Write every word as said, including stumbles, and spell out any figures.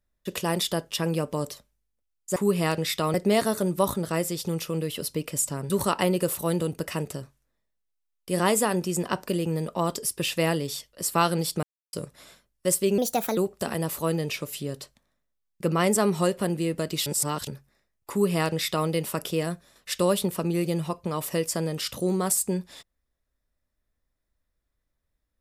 Die Kleinstadt Changjobod. Kuhherden staunen. Seit mehreren Wochen reise ich nun schon durch Usbekistan, suche einige Freunde und Bekannte. Die Reise an diesen abgelegenen Ort ist beschwerlich. Es fahren nicht mal Busse, weswegen mich der Verlobte einer Freundin chauffiert. Gemeinsam holpern wir über die Straßen. Kuhherden stauen den Verkehr, Storchenfamilien hocken auf hölzernen Strommasten,